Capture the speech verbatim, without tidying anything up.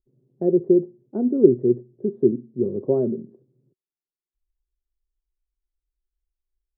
edited and deleted to suit your requirements.